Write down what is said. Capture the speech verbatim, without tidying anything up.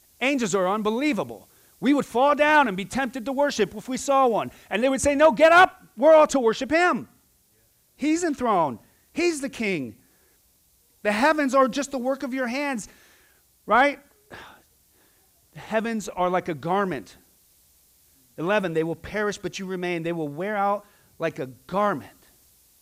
Angels are unbelievable. We would fall down and be tempted to worship if we saw one. And they would say, no, get up. We're all to worship him. He's enthroned. He's the king. The heavens are just the work of your hands, right? The heavens are like a garment. eleven, they will perish, but you remain. They will wear out like a garment.